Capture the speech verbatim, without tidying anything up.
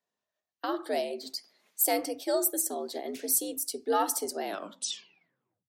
Outraged, Santa kills the soldier and proceeds to blast his way out.